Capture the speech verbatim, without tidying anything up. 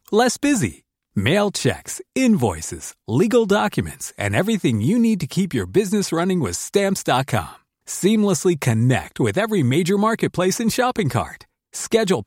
less busy. Mail checks, invoices, legal documents, and everything you need to keep your business running with Stamps dot com. Seamlessly connect with every major marketplace and shopping cart. Schedule